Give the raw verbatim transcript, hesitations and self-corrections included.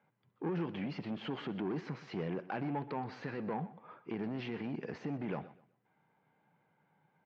Aujourd'hui, c'est une source d'eau essentielle alimentant Seremban et la Négérie Sembilan.